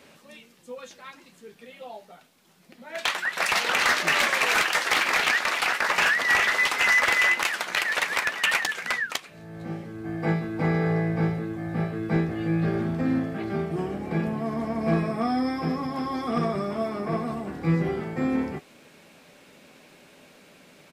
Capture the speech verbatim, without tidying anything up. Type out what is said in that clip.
Zuständig für Grilladen.